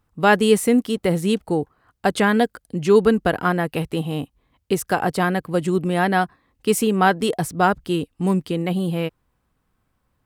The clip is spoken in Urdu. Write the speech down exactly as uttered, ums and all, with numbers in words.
وادی سندھ کی تہذیب کو اچانک جوبن پر آنا کہتے ہیں اس کا اچانک وجود میں آنا کسی مادی اسباب کے ممکن نہیں ہے ۔